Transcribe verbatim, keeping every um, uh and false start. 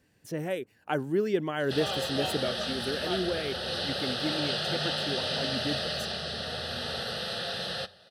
say, hey, I really admire this, this, and this about you. Is there any way you can give me a tip or two on how you did this?